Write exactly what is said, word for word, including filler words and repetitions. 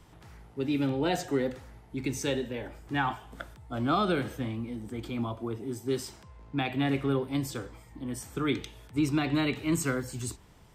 with even less grip, you can set it there. Now, another thing is they came up with is this magnetic little insert, and it's three. These magnetic inserts, you just